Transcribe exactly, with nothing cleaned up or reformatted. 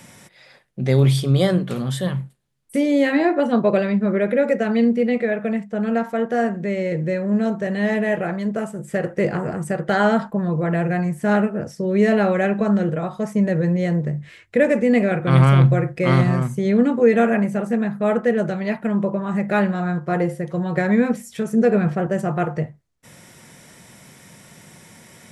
de urgimiento, no sé. Sí, a mí me pasa un poco lo mismo, pero creo que también tiene que ver con esto, ¿no? La falta de, de uno tener herramientas acerte- a- acertadas como para organizar su vida laboral cuando el trabajo es independiente. Creo que tiene que ver con eso, Ajá, porque ajá. si uno pudiera organizarse mejor, te lo tomarías con un poco más de calma, me parece. Como que a mí me- yo siento que me falta esa parte.